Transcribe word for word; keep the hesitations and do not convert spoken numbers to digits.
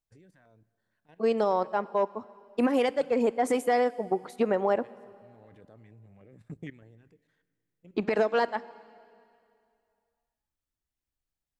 Sí, o sea, Uy, antes no, era... tampoco. Imagínate que el G T A seis salga con bugs, yo me muero No, yo también me muero, imagínate. y pierdo Imagínate, plata.